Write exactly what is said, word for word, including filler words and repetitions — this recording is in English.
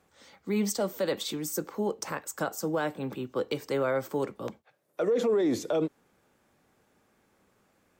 Reeves told Phillips she would support tax cuts for working people if they were affordable. Uh, Rachel Reeves, um,